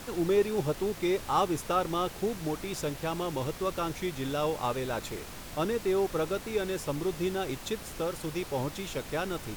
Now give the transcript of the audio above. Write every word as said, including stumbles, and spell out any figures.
ઉમેર્યું હતું કે આ વિસ્તારમાં ખૂબ મોટી સંખ્યામાં મહત્ત્વાકાંક્ષી જિલ્લાઓ આવેલા છે અને તેઓ પ્રગતિ અને સમૃદ્ધિના ઇચ્છિત સ્તર સુધી પહોંચી શક્યા નથી.